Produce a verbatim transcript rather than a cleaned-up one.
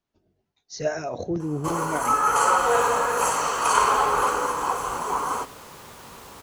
سآخذه معي.